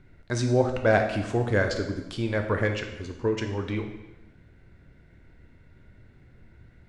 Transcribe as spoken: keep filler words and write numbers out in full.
As he walked back, he forecasted with a keen apprehension his approaching ordeal.